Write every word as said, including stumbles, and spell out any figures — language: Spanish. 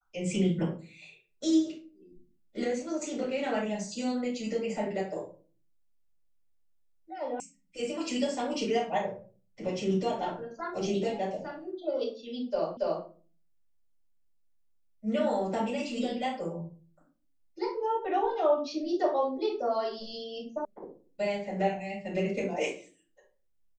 en sí mismo. Y lo decimos así porque hay una variación de chivito que es al plato. Claro. Si decimos chivito sándwich queda raro, tipo chivito No, acá pero o sándwich chivito al es plato. sándwich de chivito. No, también hay chivito al Sí, plato. claro, pero bueno, un chivito completo y Voy a defender, voy a defender este país.